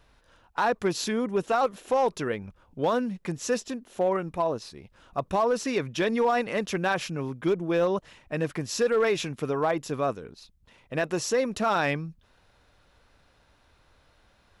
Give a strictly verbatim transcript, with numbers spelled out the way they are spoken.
I pursued without faltering one consistent foreign policy, a policy of genuine international goodwill and of consideration for the rights of others, and at the same time